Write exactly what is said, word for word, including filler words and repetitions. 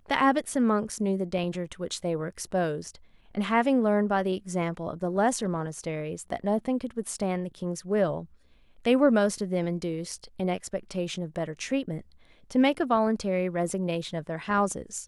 The abbots and monks knew the danger to which they were exposed, and having learned by the example of the lesser monasteries that nothing could withstand the king's will, they were most of them induced, in expectation of better treatment, to make a voluntary resignation of their houses.